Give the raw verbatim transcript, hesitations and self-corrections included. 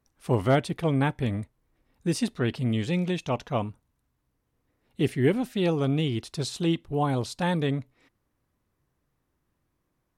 For vertical napping, this is breaking news english dot com. If you ever feel the need to sleep while standing,